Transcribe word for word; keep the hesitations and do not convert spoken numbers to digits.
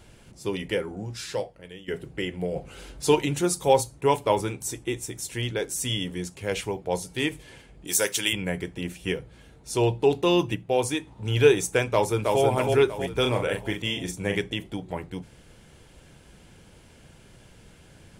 So you get a rude shock and then you have to pay more. So interest cost twelve thousand eight hundred sixty-three. Let's see if it's cash flow positive. It's actually negative here. So total deposit needed is ten thousand four hundred. Return on the equity is negative two point two.